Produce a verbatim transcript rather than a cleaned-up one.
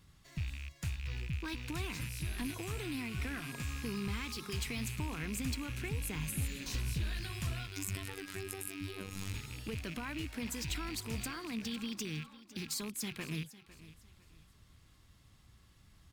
Like Blair, an ordinary girl who magically transforms into a princess. Discover the princess in you with the Barbie Princess Charm School doll and D V D, each sold separately.